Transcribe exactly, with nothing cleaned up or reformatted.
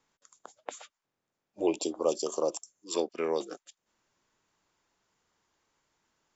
мультик братья кратт зов природы